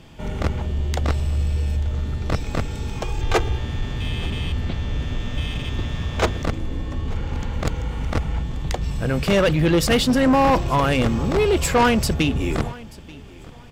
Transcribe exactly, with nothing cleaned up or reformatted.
I don't care about your hallucinations anymore. I am really trying to beat you.